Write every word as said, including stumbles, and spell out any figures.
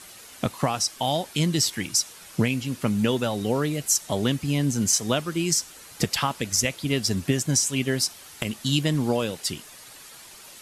across all industries, ranging from Nobel laureates, Olympians, and celebrities to top executives and business leaders, and even royalty.